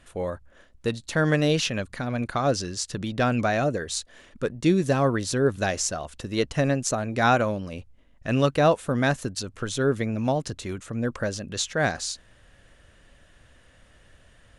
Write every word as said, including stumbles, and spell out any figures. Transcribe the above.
four. The determination of common causes to be done by others, but do thou reserve thyself to the attendance on God only, and look out for methods of preserving the multitude from their present distress.